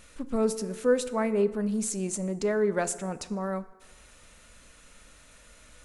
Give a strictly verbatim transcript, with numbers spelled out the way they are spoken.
Propose to the first white apron he sees in a dairy restaurant tomorrow.